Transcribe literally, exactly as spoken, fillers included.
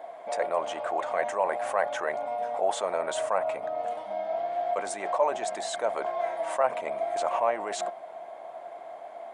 technology called hydraulic fracturing, also known as fracking. But as the ecologists discovered, fracking is a high-risk